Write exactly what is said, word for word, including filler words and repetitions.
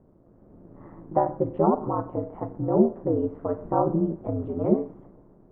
Thus, the job market has no place for Saudi engineers,